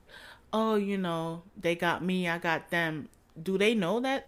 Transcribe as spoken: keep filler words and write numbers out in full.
oh, you know, they got me, I got them. Do they know that